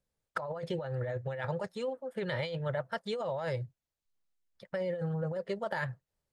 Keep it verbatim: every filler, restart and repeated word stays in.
Coi chứ ngoài ngoài, ngoài rạp không có chiếu phim này, ngoài rạp hết chiếu rồi, chắc phải lên lên web kiếm quá ta.